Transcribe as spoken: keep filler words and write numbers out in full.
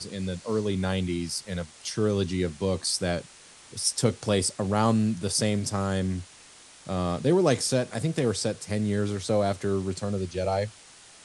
in the early nineties in a trilogy of books that took place around the same time. Uh, they were like set, I think they were set ten years or so after Return of the Jedi.